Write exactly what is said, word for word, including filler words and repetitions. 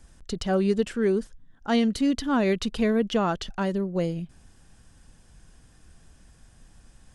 To tell you the truth, I am too tired to care a jot either way.